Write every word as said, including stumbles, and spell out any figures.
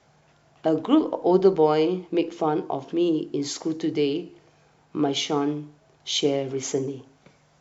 a group of older boys made fun of me in school today my son shared recently